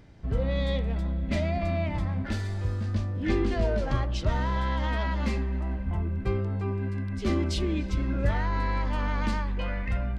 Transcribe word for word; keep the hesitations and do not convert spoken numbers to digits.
Try to treat you right.